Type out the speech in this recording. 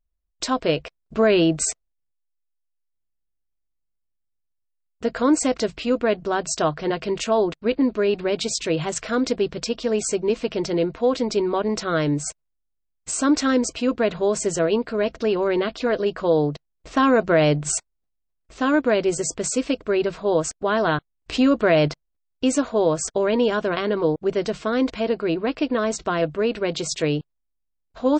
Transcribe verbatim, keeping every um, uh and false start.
Topic: Breeds. The concept of purebred bloodstock and a controlled, written breed registry has come to be particularly significant and important in modern times. Sometimes purebred horses are incorrectly or inaccurately called thoroughbreds. Thoroughbred is a specific breed of horse, while a purebred is a horse or any other animal with a defined pedigree recognized by a breed registry. Horse